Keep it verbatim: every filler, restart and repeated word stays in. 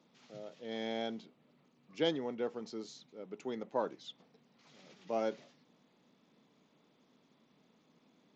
uh, and genuine differences uh, between the parties. But